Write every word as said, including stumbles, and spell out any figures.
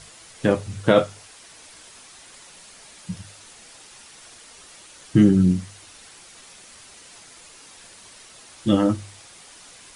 ครับครับอืมนะฮะ